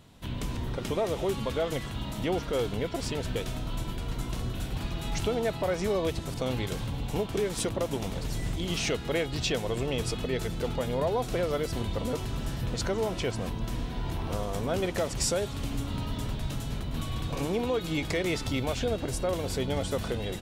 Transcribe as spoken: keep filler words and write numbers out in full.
Как туда заходит в багажник девушка метр семьдесят пять. Что меня поразило в этих автомобилях? Ну, прежде всего, продуманность. И еще, прежде чем, разумеется, приехать в компанию Уралавто, я залез в интернет. И скажу вам честно, на американский сайт немногие корейские машины представлены в Соединенных Штатах Америки.